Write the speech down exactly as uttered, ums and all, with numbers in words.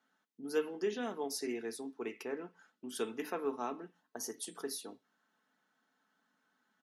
Nous avons déjà avancé les raisons pour lesquelles nous sommes défavorables à cette suppression.